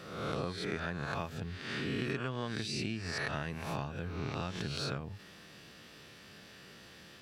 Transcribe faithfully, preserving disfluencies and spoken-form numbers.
close behind the coffin. He could no longer see his kind father who loved him so.